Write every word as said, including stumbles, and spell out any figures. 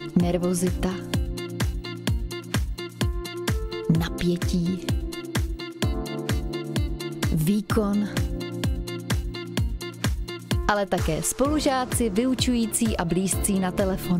nervozita, napětí, výkon, ale také spolužáci, vyučující a blízcí na telefon.